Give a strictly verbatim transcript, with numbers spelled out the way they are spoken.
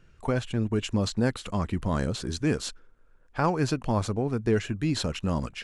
question which must next occupy us is this: how is it possible that there should be such knowledge?